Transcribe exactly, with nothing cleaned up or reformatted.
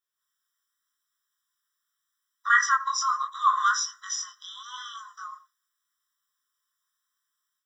Mas abusando como? Assim, perseguindo?